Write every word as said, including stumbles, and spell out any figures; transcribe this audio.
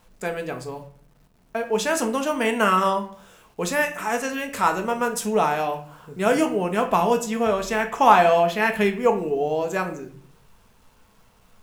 在那边讲说，哎、欸，我现在什么东西都没拿哦，我现在还在这边卡着慢慢出来哦，你要用我，你要把握机会哦，现在快哦，现在可以用我哦，这样子。